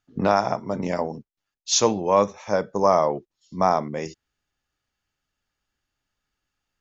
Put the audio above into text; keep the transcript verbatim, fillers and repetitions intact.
Na, mae'n iawn, sylwodd heblaw mam ei hun.